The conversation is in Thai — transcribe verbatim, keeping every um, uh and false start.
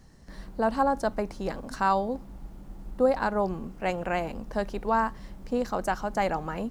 แล้วถ้าเราจะไปเถียงเขาด้วยอารมณ์แรงๆเธอคิดว่าพี่เขาจะเข้าใจเราไหม